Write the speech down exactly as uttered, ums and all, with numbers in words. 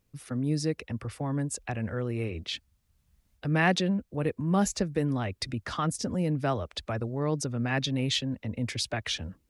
for music and performance at an early age. Imagine what it must have been like to be constantly enveloped by the worlds of imagination and introspection.